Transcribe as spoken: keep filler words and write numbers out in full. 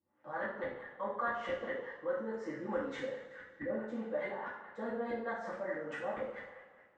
ભારતને અવકાશ ક્ષેત્રે વધુ એક સિદ્ધિ મળી છે. લોન્ચિંગ પહેલા ચંદ્રયાનના સફળ લોન્ચ માટે